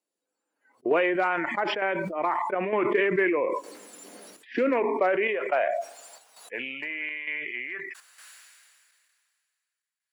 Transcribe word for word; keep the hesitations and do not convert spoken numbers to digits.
وإذا انحشد راح تموت إبله. شنو الطريقة اللي